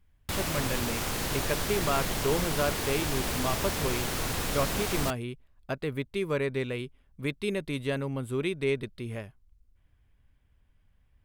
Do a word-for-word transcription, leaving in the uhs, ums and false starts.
ਨਿਰਦੇਸ਼ਕ ਮੰਡਲ ਨੇ ਇਕੱਤੀ ਮਾਰਚ ਦੋ ਹਜ਼ਾਰ ਤੇਈ ਨੂੰ ਸਮਾਪਤ ਹੋਈ ਚੌਥੀ ਤਿਮਾਹੀ ਅਤੇ ਵਿੱਤੀ ਵਰ੍ਹੇ ਦੇ ਲਈ ਵਿੱਤੀ ਨਤੀਜਿਆਂ ਨੂੰ ਮਨਜ਼ੂਰੀ ਦੇ ਦਿੱਤੀ ਹੈ।